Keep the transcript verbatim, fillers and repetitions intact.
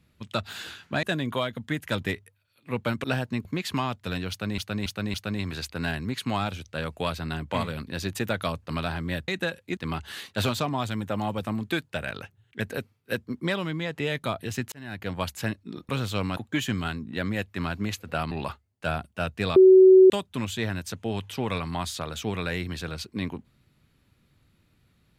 Mutta mä itse niin kuin aika pitkälti rupean, lähdet niin, miksi mä ajattelen josta niistä, niistä, niistä ihmisestä näin? Miksi mua ärsyttää joku asia näin paljon? Mm. Ja sitten sitä kautta mä lähden miettimään itse mä. Ja se on sama asia, mitä mä opetan mun tyttärelle. Että et, et mieluummin mieti eka ja sitten sen jälkeen vasta sen prosessoimaan, kysymään ja miettimään, että mistä tämä mulla, tämä, tämä tila. Tottunut siihen, että sä puhut suurelle massalle, suurelle ihmiselle, niin kuin